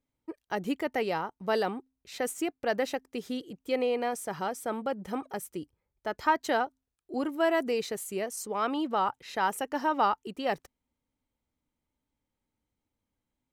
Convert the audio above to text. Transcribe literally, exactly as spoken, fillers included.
अधिकतया वलं शस्यप्रदशक्तिः इत्यनेन सह सम्बद्धम् अस्ति, तथा च उर्वरदेशस्य स्वामी वा शासकः वा इति अर्थः।